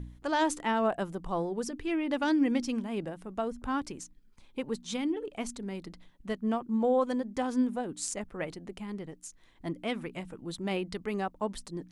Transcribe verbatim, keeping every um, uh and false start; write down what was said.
The last hour of the poll was a period of unremitting labour for both parties. It was generally estimated that not more than a dozen votes separated the candidates, and every effort was made to bring up obstinate